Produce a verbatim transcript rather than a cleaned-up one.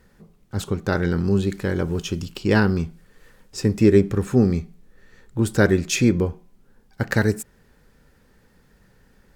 ascoltare la musica e la voce di chi ami, sentire i profumi, gustare il cibo, accarezzare